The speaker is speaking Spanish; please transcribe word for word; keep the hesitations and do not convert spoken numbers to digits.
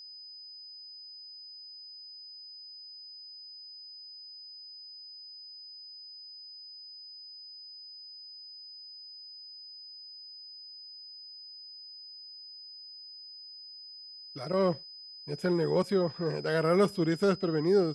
Claro, este es el negocio, de agarrar a los turistas desprevenidos.